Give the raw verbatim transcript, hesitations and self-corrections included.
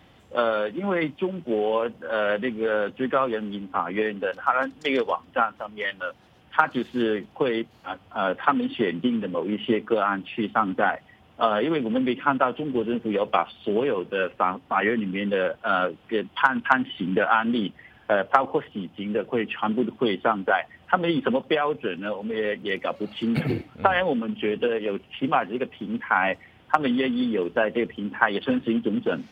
呃，因为中国呃那个最高人民法院的他那个网站上面呢，他就是会啊呃他们选定的某一些个案去上载。呃，因为我们可以看到中国政府有把所有的法法院里面的呃判判刑的案例，呃包括死刑的会全部都会上载。他们以什么标准呢？我们也也搞不清楚。当然，我们觉得有起码这个平台，他们愿意有在这个平台，也算是一种整